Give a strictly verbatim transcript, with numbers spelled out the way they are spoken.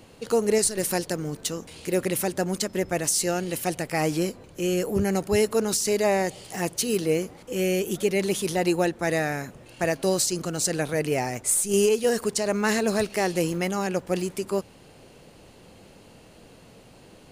El Congreso le falta mucho, creo que le falta mucha preparación, le falta calle. Eh, uno no puede conocer a, a Chile eh, y querer legislar igual para... para todos sin conocer las realidades. Si ellos escucharan más a los alcaldes y menos a los políticos,